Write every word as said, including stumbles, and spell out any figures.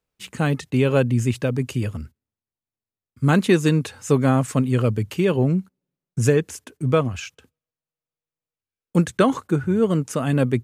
derer, die sich da bekehren. Manche sind sogar von ihrer Bekehrung selbst überrascht. Und doch gehören zu einer Bekehrung